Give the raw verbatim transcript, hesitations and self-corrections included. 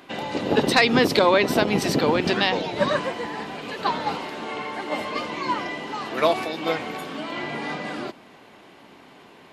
The timer's going, so that means it's going, doesn't it? We're off on the